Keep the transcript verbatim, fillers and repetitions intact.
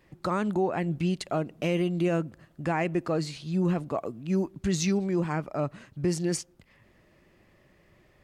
can't go and beat an Air India guy because you have got, you presume you have a business